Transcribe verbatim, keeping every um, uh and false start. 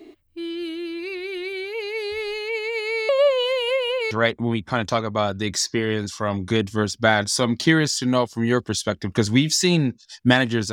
Right, when we kind of talk about the experience from good versus bad. So I'm curious to know from your perspective, because we've seen managers